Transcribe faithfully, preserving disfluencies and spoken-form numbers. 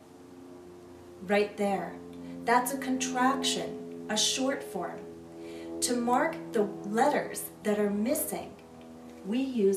Right there. That's a contraction, a short form. To mark the letters that are missing, we use